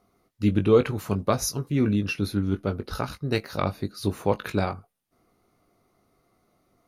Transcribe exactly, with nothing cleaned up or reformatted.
Die Bedeutung von Bass- und Violinschlüssel wird beim Betrachten der Grafik sofort klar.